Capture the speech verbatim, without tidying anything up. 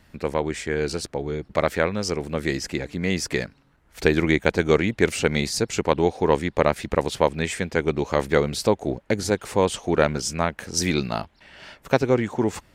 Prezentowały się zespoły parafialne, zarówno wiejskie, jak i miejskie. W tej drugiej kategorii pierwsze miejsce przypadło chórowi parafii prawosławnej Świętego Ducha w Białymstoku, ex aequo z chórem Znak z Wilna. W kategorii chórów